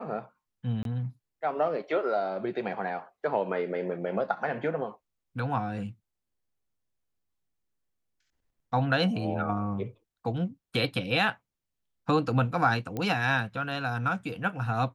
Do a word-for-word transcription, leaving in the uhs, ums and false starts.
hả? Ừ. Cái ông đó ngày trước là pê tê mày hồi nào? Cái hồi mày mày mày, mày mới tập mấy năm trước đúng không? Đúng rồi. Ông đấy thì Ồ, uh, cũng trẻ trẻ, hơn tụi mình có vài tuổi à, cho nên là nói chuyện rất là hợp.